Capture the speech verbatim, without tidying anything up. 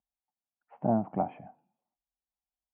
Stałem w klasie.